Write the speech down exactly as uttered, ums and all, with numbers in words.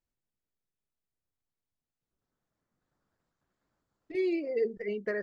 Sí, es interesante.